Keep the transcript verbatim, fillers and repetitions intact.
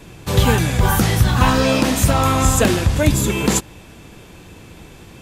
Killers, Halloween song, celebrate super.